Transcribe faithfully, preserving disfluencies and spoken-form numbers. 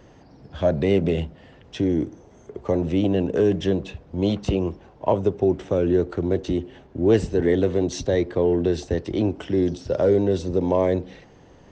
Radebe to convene an urgent meeting of the Portfolio Committee with the relevant stakeholders that includes the owners of the mine,